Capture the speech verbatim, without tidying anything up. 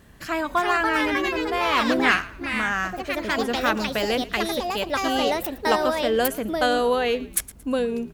ใครเขาก็ลางานกันทั้งนั้นแหละมึงอ่ะมากูจะพามึงไปเล่นไอซ์สเก็ตที่ Rockefeller Center เว้ยมึง